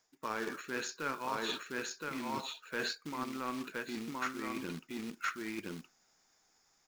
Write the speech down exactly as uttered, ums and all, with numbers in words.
bei Västerås, Västerås, Västmanland, Västmanland in Schweden.